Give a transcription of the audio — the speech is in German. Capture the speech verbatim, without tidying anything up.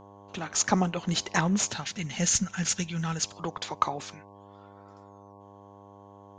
Lachs kann man doch nicht ernsthaft in Hessen als regionales Produkt verkaufen.